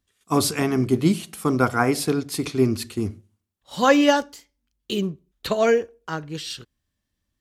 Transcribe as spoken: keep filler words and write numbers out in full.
Aus einem Gedicht von der Reisel Zichlinski. Heuert in toll a Geschrift.